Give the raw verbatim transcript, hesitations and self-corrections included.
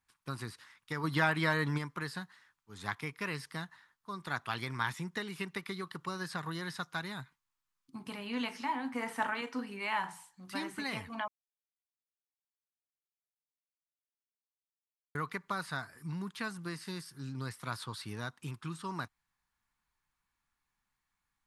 Entonces, ¿qué voy a hacer en mi empresa? Pues ya que crezca, contrato a alguien más inteligente que yo que pueda desarrollar esa tarea. Increíble, claro, que desarrolle tus ideas. Me parece que es Simple. una... Pero ¿qué pasa? Muchas veces nuestra sociedad, incluso